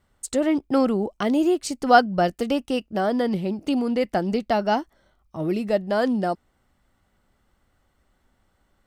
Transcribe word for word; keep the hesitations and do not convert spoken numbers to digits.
ರೆಸ್ಟೋರೆಂಟ್ನೋರು ಅನಿರೀಕ್ಷಿತ್ವಾಗ್ birthday ಕೇಕ್‌ನ ನನ್ ಹೆಂಡ್ತಿ ಮುಂದೆ ತಂದಿಟ್ಟಾಗ ಅವ್ಳಿಗದ್ನ ನಮ್